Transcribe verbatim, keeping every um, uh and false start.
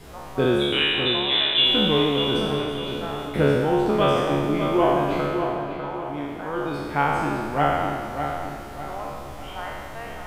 the, the familiar with this because most of us, when we grew up in church, we've heard this passage referenced.